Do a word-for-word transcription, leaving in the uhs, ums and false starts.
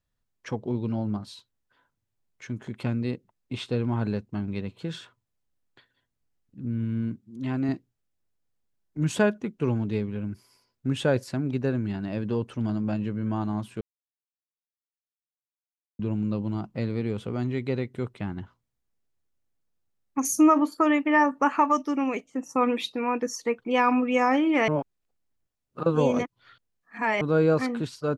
çok uygun olmaz. Çünkü kendi işlerimi halletmem gerekir. Hmm, yani müsaitlik durumu diyebilirim. Müsaitsem giderim yani. Evde oturmanın bence bir manası yok. Durumunda buna el veriyorsa bence gerek yok yani. Aslında bu soruyu biraz da hava durumu için sormuştum. Orada sürekli yağmur yağıyor ya. O, o, Yine hayır. orada yaz Hani kış zaten